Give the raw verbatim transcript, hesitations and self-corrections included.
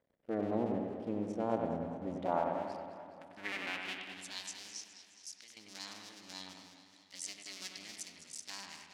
For a moment, King saw them, his daughters, three lovely princesses, spinning round and round, as if they were dancing in the sky.